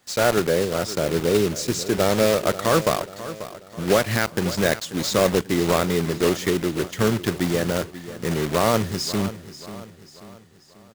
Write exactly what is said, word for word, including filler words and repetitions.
Saturday, last Saturday, insisted on a, a carve-out. What happens next? We saw that the Iranian negotiator returned to Vienna, and Iran has seen